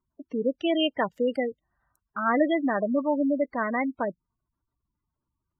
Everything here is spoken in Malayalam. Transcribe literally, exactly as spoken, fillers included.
തിരക്കേറിയ കഫേകൾ, ആളുകൾ നടന്നുപോകുന്നത് കാണാൻ പറ്റും.